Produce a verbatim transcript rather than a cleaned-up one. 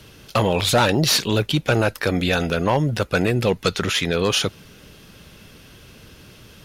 Amb els anys, l'equip ha anat canviant de nom depenent del patrocinador secundari.